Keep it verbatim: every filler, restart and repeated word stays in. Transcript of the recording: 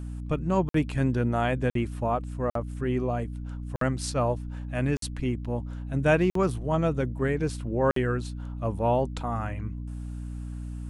But nobody can deny that he fought for a free life for himself and his people, and that he was one of the greatest warriors of all time.